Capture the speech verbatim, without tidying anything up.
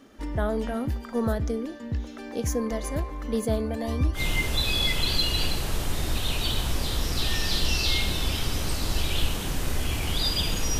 Round round घुमाते हुए एक सुंदर सा डिज़ाइन बनाएंगे।